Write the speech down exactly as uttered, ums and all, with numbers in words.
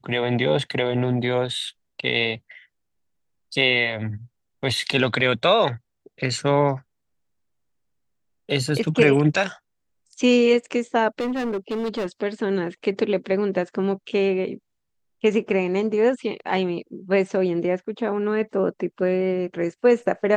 creo en Dios, creo en un Dios que, que, pues, que lo creó todo. Eso, eso es Es tu que pregunta. sí, es que estaba pensando que muchas personas que tú le preguntas como que, que si creen en Dios, y- ay, mi- pues hoy en día escucha uno de todo tipo de respuesta, pero